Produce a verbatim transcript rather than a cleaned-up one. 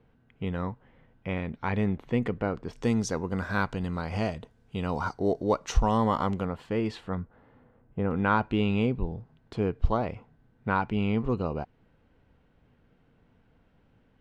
you know, and I didn't think about the things that were going to happen in my head, you know, what trauma I'm going to face from, you know, not being able to play, not being able to go back.